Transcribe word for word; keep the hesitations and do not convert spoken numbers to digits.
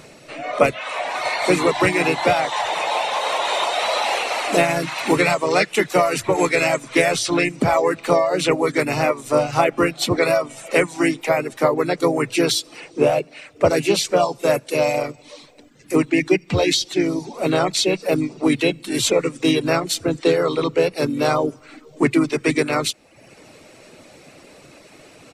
but because we're bringing it back. And we're going to have electric cars, but we're going to have gasoline-powered cars, and we're going to have uh, hybrids. We're going to have every kind of car. We're not going with just that. But I just felt that uh, it would be a good place to announce it, and we did sort of the announcement there a little bit, and now we do the big announcement.